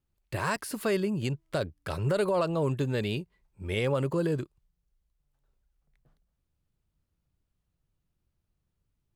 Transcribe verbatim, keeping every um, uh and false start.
Tax filing ఇంత గందరగోళంగా ఉంటుందని మేమనుకోలేదు!